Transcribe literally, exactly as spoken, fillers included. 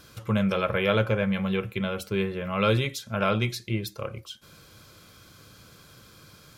corresponent de la Reial Acadèmia Mallorquina d'Estudis Genealògics, Heràldics i Històrics.